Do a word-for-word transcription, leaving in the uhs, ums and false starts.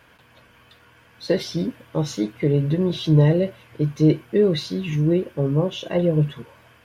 Ceux-ci, ainsi que les demi-finales, étaient eux aussi joués en manches aller-retour.